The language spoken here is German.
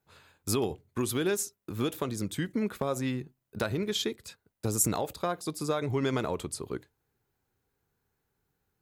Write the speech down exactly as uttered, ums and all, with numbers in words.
So, Bruce Willis wird von diesem Typen quasi dahin geschickt. Das ist ein Auftrag sozusagen, hol mir mein Auto zurück.